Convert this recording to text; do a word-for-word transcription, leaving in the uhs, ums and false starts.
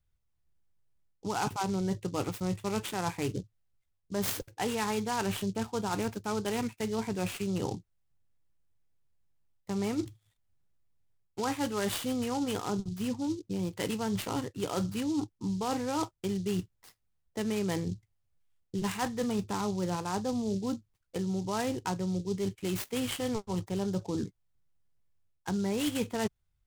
وقف عنه النت بره فما يتفرجش على حاجة. بس أي عادة علشان تاخد عليها وتتعود عليها محتاجة واحد وعشرين يوم. تمام، واحد وعشرين يوم يقضيهم يعني تقريبا شهر يقضيهم بره البيت تماما لحد ما يتعود على عدم وجود الموبايل، عدم وجود البلاي ستيشن والكلام ده كله. اما يجي تلات